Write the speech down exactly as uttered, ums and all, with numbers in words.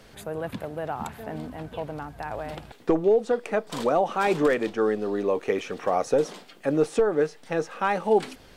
Actually lift the lid off and, and pull them out that way. The wolves are kept well hydrated during the relocation process, and the service has high hopes